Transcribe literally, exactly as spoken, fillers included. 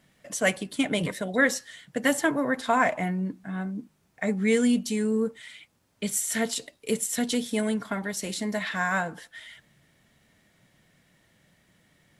It's like, you can't make it feel worse, but that's not what we're taught. And um, I really do. It's such, it's such a healing conversation to have.